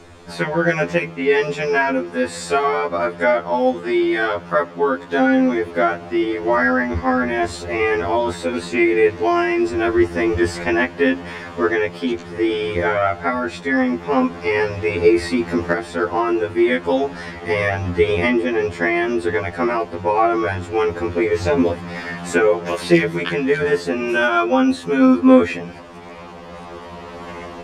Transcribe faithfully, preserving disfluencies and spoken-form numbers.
So we're going to take the engine out of this Saab. I've got all the uh, prep work done. We've got the wiring harness and all associated lines and everything disconnected. We're going to keep the uh, power steering pump and the A C compressor on the vehicle, and the engine and trans are going to come out the bottom as one complete assembly. So we'll see if we can do this in uh, one smooth motion.